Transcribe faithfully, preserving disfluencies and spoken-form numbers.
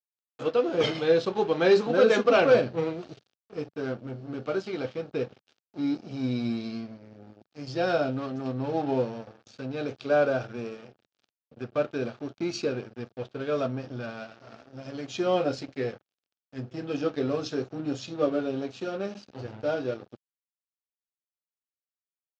J me, me desocupa, me desocupa me temprano. Este, me, me parece que la gente, y, y, y ya no, no, no hubo señales claras de, de parte de la justicia de, de postergar la, la, la elección, así que entiendo yo que el once de junio sí va a haber elecciones, ya está, ya lo